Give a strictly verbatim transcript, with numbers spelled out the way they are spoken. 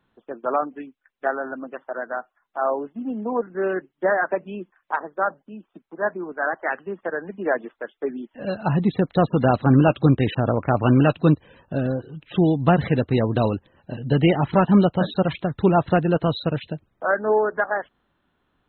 چې ځلان دوی دا لمګه سره ده او ځینې نور د هغه دي احزاب دي چې پوره د وزارت عدلیې سره نه دي راجستر شوي. هدي صاحب تاسو د افغان ملت ګوند ته اشاره وکړه. افغان ملت ګوند څو برخې ده په یو ډول، د دې افراد هم له تاسو سره شته؟ ټول افراد له تاسو سره شته؟ نو دغه